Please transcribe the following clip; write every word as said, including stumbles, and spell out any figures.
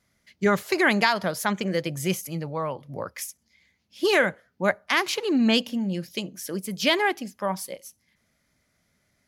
You're figuring out how something that exists in the world works. Here, we're actually making new things. So it's a generative process.